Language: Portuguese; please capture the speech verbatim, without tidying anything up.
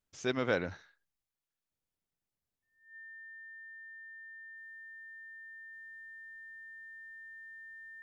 Você, meu velho.